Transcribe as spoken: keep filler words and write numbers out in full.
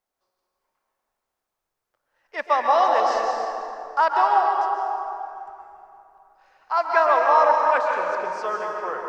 If I'm honest, I don't. I've got a lot of questions concerning prayer.